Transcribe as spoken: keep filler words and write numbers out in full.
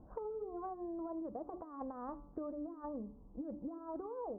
พรุ่งนี้วันวันหยุดราชการนะดูหรือยังหยุดยาวด้วย